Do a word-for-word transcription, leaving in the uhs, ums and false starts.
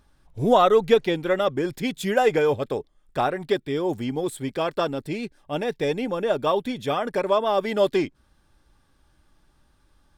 હું આરોગ્ય કેન્દ્રના બિલથી ચિડાઈ ગયો હતો કારણ કે તેઓ વીમો સ્વીકારતા નથી અને તેની મને અગાઉથી જાણ કરવામાં આવી નહોતી.